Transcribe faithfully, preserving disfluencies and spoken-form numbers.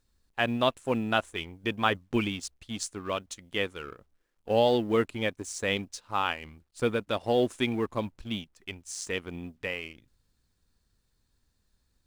And not for nothing did my bullies piece the rod together, all working at the same time, so that the whole thing were complete in seven days.